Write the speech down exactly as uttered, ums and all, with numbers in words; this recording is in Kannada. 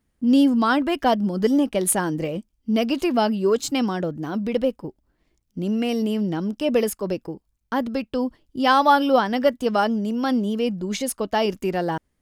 ನೀವ್ ಮಾಡ್ಬೇಕಾದ್ ಮೊದಲ್ನೇ ಕೆಲ್ಸ ಅಂದ್ರೆ ನೆಗೆಟಿವ್ ಆಗ್ ಯೋಚ್ನೆ ಮಾಡೋದ್ನ ಬಿಡ್ಬೇಕು. ನಿಮ್ಮೇಲ್ ನೀವ್ ನಂಬ್ಕೆ ಬೆಳೆಸ್ಕೋಬೇಕು, ಅದ್ಬಿಟ್ಟು ಯಾವಾಗ್ಲೂ ಅನಗತ್ಯವಾಗ್ ನಿಮ್ಮನ್ ನೀವೇ ದೂಷಿಸ್ಕೊತಾ ಇರ್ತೀರಲ.